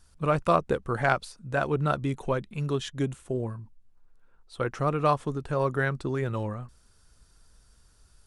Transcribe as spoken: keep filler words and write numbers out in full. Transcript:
but I thought that perhaps that would not be quite English good form, so I trotted off with a telegram to Leonora.